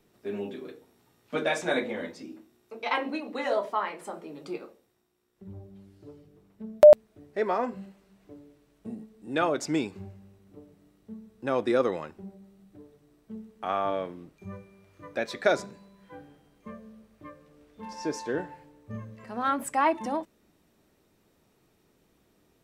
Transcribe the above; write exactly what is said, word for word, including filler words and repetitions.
then we'll do it. But that's not a guarantee. And we will find something to do. Hey, Mom. No, it's me. No, the other one. Um, that's your cousin. Sister. Come on, Skype, don't